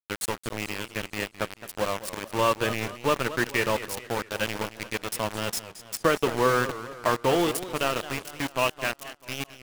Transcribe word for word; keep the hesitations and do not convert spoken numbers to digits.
their social media is going to be incoming as well. So we'd love any, love and appreciate all the support that anyone can give us on this. Spread the word. Our goal is to put out at least two podcasts a week.